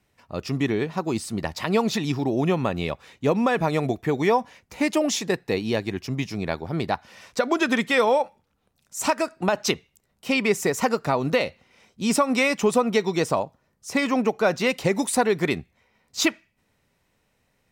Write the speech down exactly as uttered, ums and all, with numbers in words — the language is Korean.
어, 준비를 하고 있습니다. 장영실 이후로 오 년 만이에요. 연말 방영 목표고요. 태종시대 때 이야기를 준비 중이라고 합니다. 자, 문제 드릴게요. 사극 맛집, 케이비에스의 사극 가운데 이성계의 조선개국에서 세종조까지의 개국사를 그린 십